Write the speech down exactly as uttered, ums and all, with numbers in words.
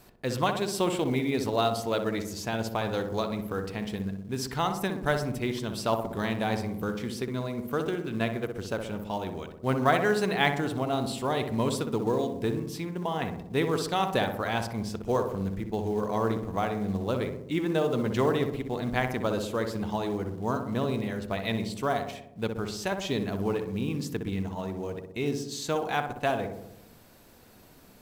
As much as social media has allowed celebrities to satisfy their gluttony for attention, this constant presentation of self-aggrandizing virtue signaling furthered the negative perception of Hollywood. When writers and actors went on strike, most of the world didn't seem to mind. They were scoffed at for asking support from the people who were already providing them a living. Even though the majority of people impacted by the strikes in Hollywood weren't millionaires by any stretch, the perception of what it means to be in Hollywood is so apathetic